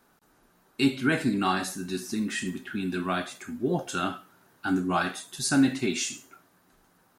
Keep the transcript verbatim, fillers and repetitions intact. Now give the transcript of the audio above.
It recognized the distinction between the right to water and the right to sanitation.